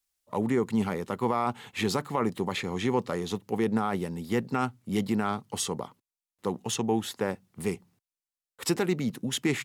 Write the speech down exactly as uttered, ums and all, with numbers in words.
Audiokniha je taková, že za kvalitu vašeho života je zodpovědná jen jedna jediná osoba. Tou osobou jste vy. Chcete-li být úspěšní,